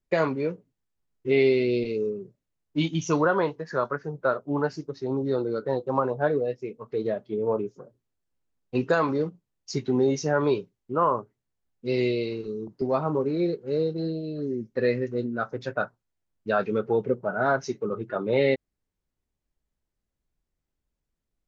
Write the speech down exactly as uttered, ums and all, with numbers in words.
Cambio, eh, y, y seguramente se va a presentar una situación en mi vida donde voy a tener que manejar y voy a decir, ok, ya, aquí me morí. Fue. En cambio, si tú me dices a mí, no, eh, tú vas a morir el tres de la fecha tal, ya yo me puedo preparar psicológicamente.